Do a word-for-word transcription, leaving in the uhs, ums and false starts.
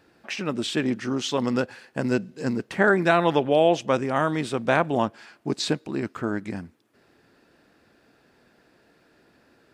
of the city of Jerusalem and the and the and the tearing down of the walls by the armies of Babylon would simply occur again.